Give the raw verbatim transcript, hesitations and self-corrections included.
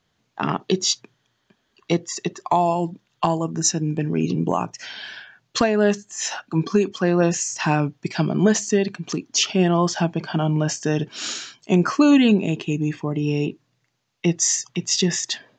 Uh, it's it's it's all all of a sudden been region blocked. Playlists, complete playlists have become unlisted. Complete channels have become unlisted, including A K B forty-eight. It's it's just